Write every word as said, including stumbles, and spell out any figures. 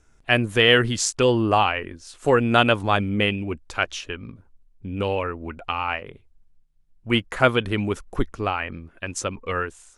And there he still lies, for none of my men would touch him, nor would I. We covered him with quicklime and some earth,